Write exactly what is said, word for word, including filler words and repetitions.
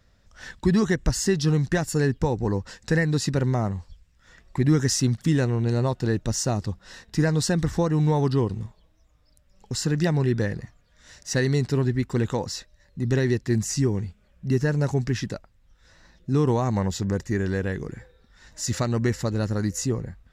quei due che passeggiano in piazza del popolo, tenendosi per mano, quei due che si infilano nella notte del passato, tirando sempre fuori un nuovo giorno. Osserviamoli bene, si alimentano di piccole cose, di brevi attenzioni, di eterna complicità. Loro amano sovvertire le regole, si fanno beffa della tradizione,